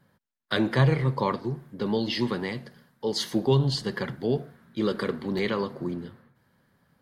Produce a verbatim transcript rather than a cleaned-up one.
Encara recordo, de molt jovenet, els fogons de carbó i la carbonera a la cuina.